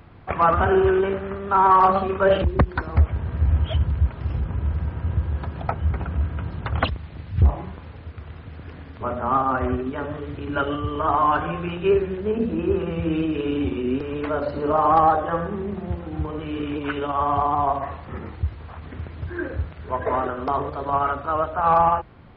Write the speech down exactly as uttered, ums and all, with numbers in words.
وَلِلنَّاسِ بَشِيرًا وَدَاعِيًا إِلَى اللَّهِ بِإِذْنِهِ وَسِرَاجًا مُنِيرًا. وقال الله تبارك وتعالى